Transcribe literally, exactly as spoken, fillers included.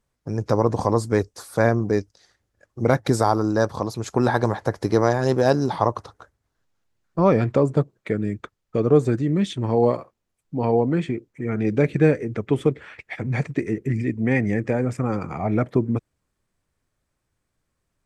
ان انت برضو خلاص بقيت فاهم، بقيت مركز على اللاب خلاص، مش كل حاجة محتاج تجيبها، يعني بيقلل حركتك. اه يعني انت قصدك يعني كدراسة دي ماشي، ما هو ما هو ماشي يعني، ده كده انت بتوصل لح- لحته ال- الادمان. يعني انت قاعد مثلا على اللابتوب